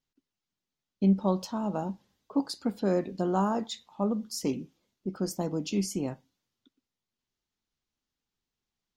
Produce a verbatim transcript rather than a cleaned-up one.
In Poltava, cooks preferred the large holubtsi because they were juicier.